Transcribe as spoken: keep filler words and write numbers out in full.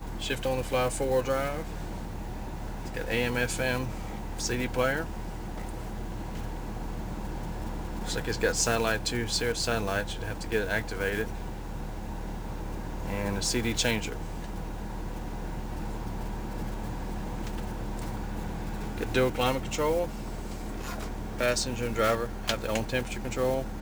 Shift on the fly four-wheel drive. It's got A M F M C D player. Looks like it's got satellite too, Sirius satellite. You'd have to get it activated. And a C D changer. Got dual climate control. Passenger and driver have their own temperature control.